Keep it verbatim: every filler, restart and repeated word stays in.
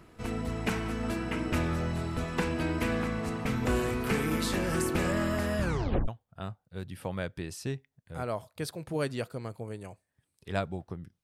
Hein, euh, du format A P S C. Euh... Alors, qu'est-ce qu'on pourrait dire comme inconvénient ? Et là, bon, comme